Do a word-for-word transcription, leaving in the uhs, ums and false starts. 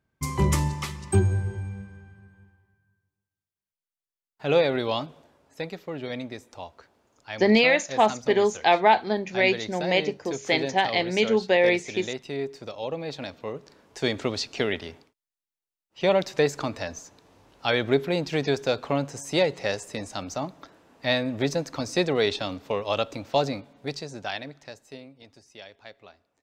Hello everyone, thank you for joining this talk. I'm the nearest hospitals are Rutland Regional Medical Center and Middlebury's related to the automation effort to improve security. Here are today's contents. I will briefly introduce the current C I test in Samsung and recent consideration for adopting fuzzing, which is dynamic testing, into C I pipeline.